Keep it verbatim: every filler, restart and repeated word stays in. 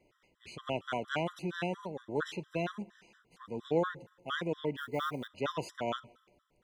You shall not bow down to them or worship them. For the Lord, I, the Lord your God, am a jealous God,